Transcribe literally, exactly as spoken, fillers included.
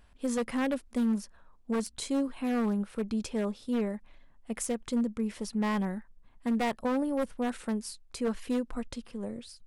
His account of things was too harrowing for detail here, except in the briefest manner, and that only with reference to a few particulars.